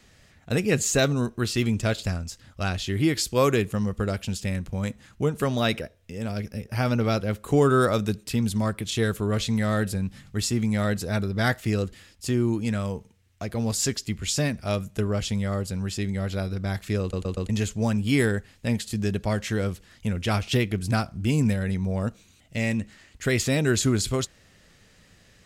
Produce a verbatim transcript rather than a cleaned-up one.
I think he had seven re- receiving touchdowns last year. He exploded from a production standpoint. Went from like, you know, having about a quarter of the team's market share for rushing yards and receiving yards out of the backfield to, you know, like almost sixty percent of the rushing yards and receiving yards out of the backfield in just one year, thanks to the departure of, you know, Josh Jacobs not being there anymore. And Trey Sanders, who was supposed to